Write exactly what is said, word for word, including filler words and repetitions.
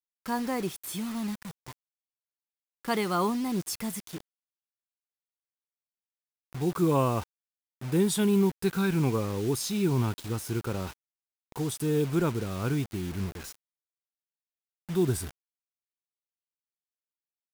考える必要はなかった。彼は女に近づき、僕は電車に乗って帰るのが惜しいような気がするから、こうしてブラブラ歩いているのです。どうです？